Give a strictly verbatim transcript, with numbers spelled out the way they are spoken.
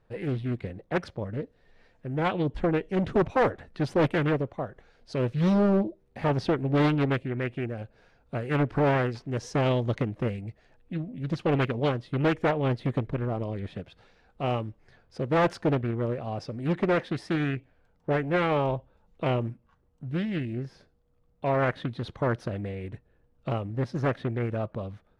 is you can export it, and that will turn it into a part, just like any other part. So if you have a certain wing, you're making, you're making a, a Enterprise nacelle looking thing, you, you just want to make it once. You make that once, you can put it on all your ships. Um, so that's going to be really awesome. You can actually see right now, um, these are actually just parts I made. Um, this is actually made up of